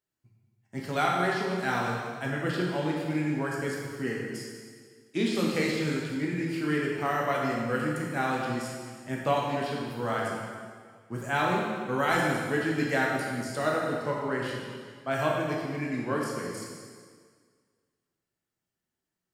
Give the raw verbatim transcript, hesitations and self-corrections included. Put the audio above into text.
In collaboration with Allen, a membership-only community workspace for creators. Each location is a community curated powered by the emerging technologies and thought leadership of Verizon. With Allen, Verizon is bridging the gap between startup and corporation by helping the community workspace